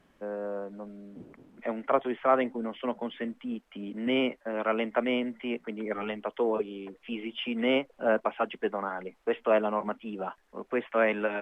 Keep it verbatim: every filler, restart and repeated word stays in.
eh, non, è un tratto di strada in cui non sono consentiti né eh, rallentamenti, quindi rallentatori fisici, né eh, passaggi pedonali. Questa è la normativa, questo è il,